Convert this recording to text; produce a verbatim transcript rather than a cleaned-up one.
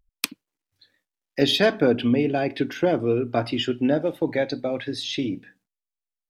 A shepherd may like to travel, but he should never forget about his sheep.